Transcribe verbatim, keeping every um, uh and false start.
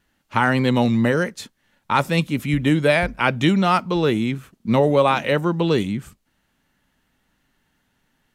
hiring them on merit. I think if you do that, I do not believe, nor will I ever believe,